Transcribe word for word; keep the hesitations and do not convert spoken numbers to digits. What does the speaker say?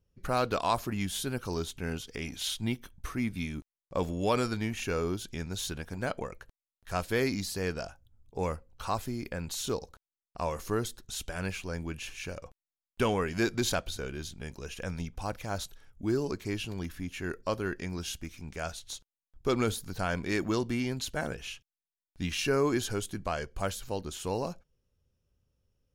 Proud to offer you Sinica listeners a sneak preview of one of the new shows in the Sinica Network, Café y Seda, or Coffee and Silk, our first Spanish-language show. Don't worry, th- this episode is in English, and the podcast will occasionally feature other English-speaking guests, but most of the time it will be in Spanish. The show is hosted by Parsifal de Sola,